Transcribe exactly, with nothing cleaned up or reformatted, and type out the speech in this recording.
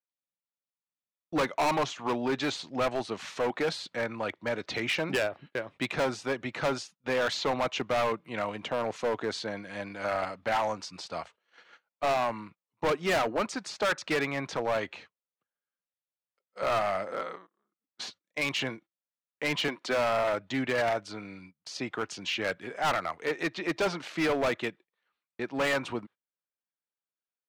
like almost religious levels of focus and like meditation. Yeah, yeah. Because they because they are so much about, you know, internal focus and and uh, balance and stuff. Um, but yeah, once it starts getting into like uh, ancient ancient uh, doodads and secrets and shit, it, I don't know. It, it it doesn't feel like it it lands with.